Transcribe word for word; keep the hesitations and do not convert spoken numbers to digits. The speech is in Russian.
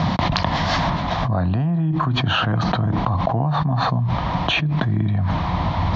Валерий путешествует по космосу четыре.